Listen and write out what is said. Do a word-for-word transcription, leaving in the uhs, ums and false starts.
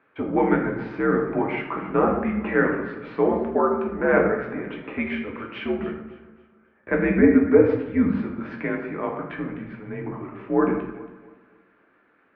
A woman as Sarah Bush could not be careless of so important a matter as the education of her children, and they made the best use of the scanty opportunities the neighborhood afforded.